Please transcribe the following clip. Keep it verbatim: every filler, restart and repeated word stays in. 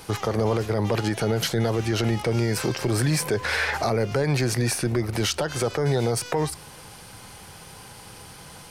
W karnawale gram bardziej tanecznie, nawet jeżeli to nie jest utwór z listy, ale będzie z listy, gdyż tak zapełnia nas polski